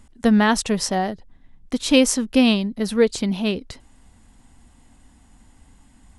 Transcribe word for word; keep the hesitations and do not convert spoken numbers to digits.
The Master said, "The chase of gain is rich in hate."